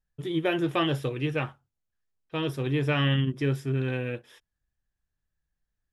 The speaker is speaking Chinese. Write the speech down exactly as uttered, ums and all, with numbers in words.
就一般是放在手机上，放在手机上就是